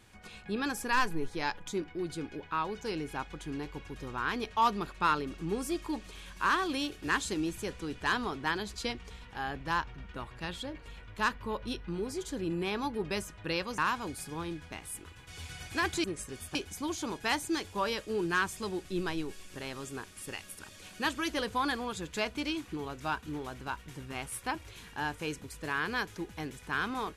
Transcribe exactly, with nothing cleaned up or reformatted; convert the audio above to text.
Ima nas raznih, ja čim uđem u auto ili započnem neko putovanje, odmah palim muziku, ali naša emisija Tu i tamo danas će a, da dokaže kako i muzičari ne mogu bez prevoza u svojim pesmama. Znači, slušamo pesme koje u naslovu imaju prevozna sredstva. Naš broj telefona je nula šest četiri nula dva nula dva dvesta, Facebook strana Tu and Tamo,